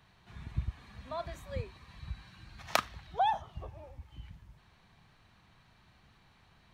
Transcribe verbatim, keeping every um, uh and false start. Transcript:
Modestly.